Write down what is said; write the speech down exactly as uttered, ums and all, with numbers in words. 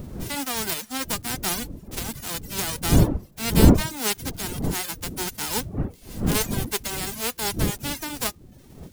宣布離開國家黨，請投自由黨，預料將會出任泰勒嘅副手。呢項決定引起部分資深國